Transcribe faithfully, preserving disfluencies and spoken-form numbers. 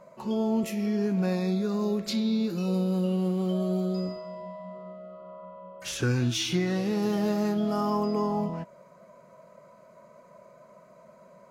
恐惧没有饥饿，神仙牢笼